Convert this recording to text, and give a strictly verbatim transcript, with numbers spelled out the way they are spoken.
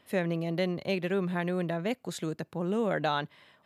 För övningen den ägde rum här nu under veckoslutet på lördagen.